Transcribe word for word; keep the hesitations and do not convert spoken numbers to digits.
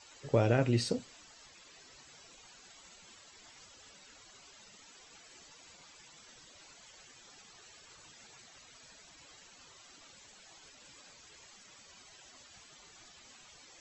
Cuadrar, listo.